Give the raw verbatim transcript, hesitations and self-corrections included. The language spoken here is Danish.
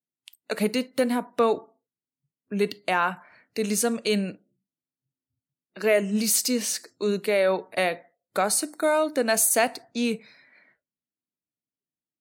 okay, det den her bog lidt er, det er ligesom en realistisk udgave af Gossip Girl. Den er sat i